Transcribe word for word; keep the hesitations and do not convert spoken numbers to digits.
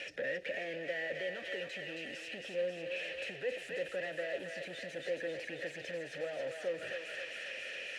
And uh, they're not going to be speaking only to B I T S, they've got other institutions that they're going to be visiting as well. So